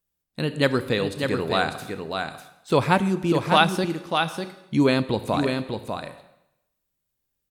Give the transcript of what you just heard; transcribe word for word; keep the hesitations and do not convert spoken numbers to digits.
And it never fails, it to, never get a fails to get a laugh. So how do you beat so a classic? You, beat a classic? You amplify you it. amplify it.